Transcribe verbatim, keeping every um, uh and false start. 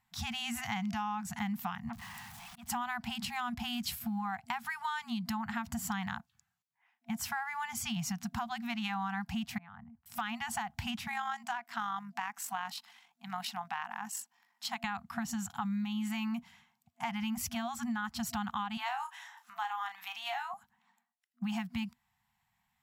kitties and dogs and fun. It's on our Patreon page for everyone. You don't have to sign up. It's for everyone to see, so it's a public video on our Patreon. Find us at patreon.com backslash emotional badass. Check out Chris's amazing editing skills, not just on audio, but on video. We have big